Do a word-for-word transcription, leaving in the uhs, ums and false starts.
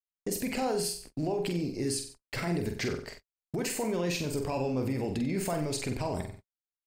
It's because Loki is kind of a jerk. Which formulation of the problem of evil do you find most compelling?